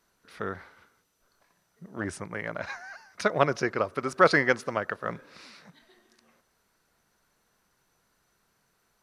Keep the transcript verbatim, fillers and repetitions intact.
for recently, and I don't want to take it off, but it's brushing against the microphone.